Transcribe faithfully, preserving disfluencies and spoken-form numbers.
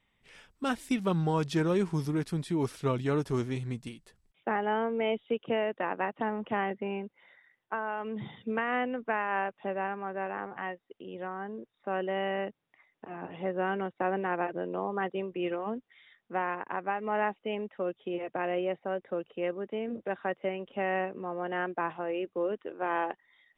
مسیر و ماجرای حضورتون توی استرالیا رو توضیح میدید. سلام، مرسی که دعوتم کردین. من و پدر مادرم از ایران سال هزار و نهصد و نود و نه اومدیم بیرون و اول ما رفتیم ترکیه. برای یه سال ترکیه بودیم به خاطر اینکه مامانم بهایی بود و